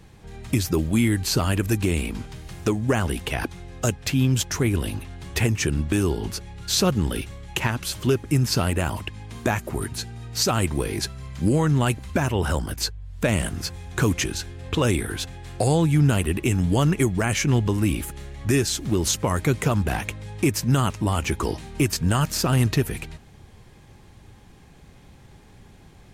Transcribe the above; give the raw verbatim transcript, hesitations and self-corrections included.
is the weird side of the game. The rally cap. A team's trailing. Tension builds. Suddenly, caps flip inside out, backwards, sideways, worn like battle helmets. Fans, coaches, players, all united in one irrational belief. This will spark a comeback. It's not logical. It's not scientific.